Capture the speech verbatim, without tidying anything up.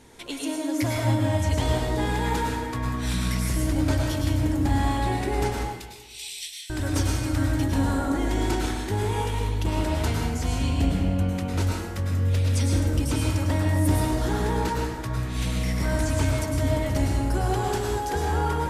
이제는 사랑하지 않아 가슴에 막힌 그 말을 그렇지 그렇게 겨울에 깨지 전혀 느끼지도 않아 그 거지 같은 말 두고도